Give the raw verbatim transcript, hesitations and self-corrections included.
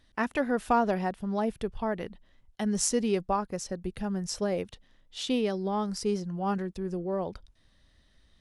After her father had from life departed, and the city of Bacchus had become enslaved, she a long season wandered through the world.